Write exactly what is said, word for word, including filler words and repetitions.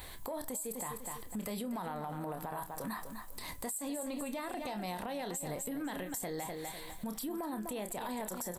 kohti sitä, mitä Jumalalla on mulle varattuna. Tässä ei ole niinku järkeä meidän rajalliselle ymmärrykselle, mutta Jumalan tiet ja ajatukset